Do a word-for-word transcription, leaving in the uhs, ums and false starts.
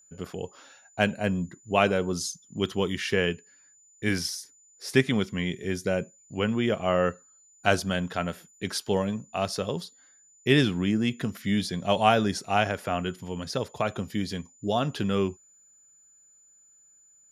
before. And and why that was with what you shared is sticking with me is that when we are, as men, kind of exploring ourselves, it is really confusing. Or at least I have found it for myself quite confusing. One, to know